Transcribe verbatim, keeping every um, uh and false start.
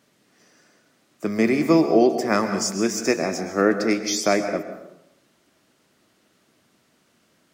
The medieval Old Town is listed as a heritage site of